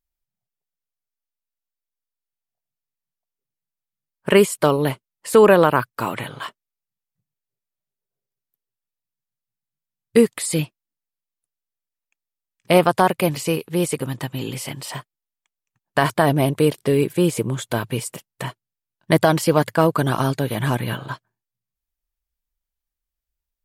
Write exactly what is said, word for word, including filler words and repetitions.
Ristolle suurella rakkaudella. Yksi. Eeva tarkensi viisikymmentä millisensä. Tähtäimeen piirtyi viisi mustaa pistettä. Ne tanssivat kaukana aaltojen harjalla.